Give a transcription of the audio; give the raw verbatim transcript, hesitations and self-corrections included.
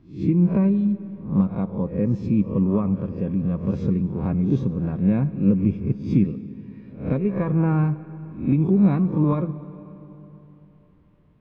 Cintai, maka potensi peluang terjadinya perselingkuhan itu sebenarnya lebih kecil. Tapi karena lingkungan keluarga